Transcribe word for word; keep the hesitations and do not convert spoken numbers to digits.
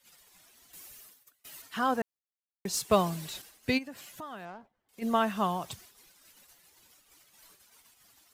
How they respond. Be the fire in my heart.